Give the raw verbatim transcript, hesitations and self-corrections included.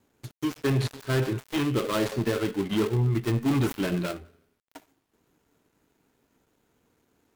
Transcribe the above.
Zuständigkeit in vielen Bereichen der Regulierung mit den Bundesländern.